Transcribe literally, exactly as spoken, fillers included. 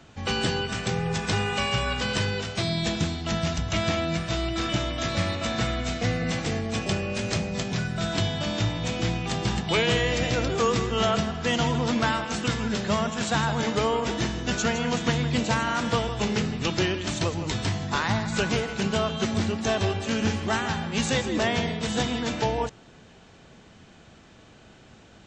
Well, up and over the mountains through the countryside we rode. The train was making time, but for me a bit slow. I asked the head conductor to put the pedal to the ground. He said, man, this ain't important.